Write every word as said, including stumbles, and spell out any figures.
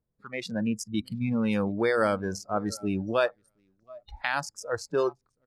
information that needs to be communally aware of is obviously what tasks are still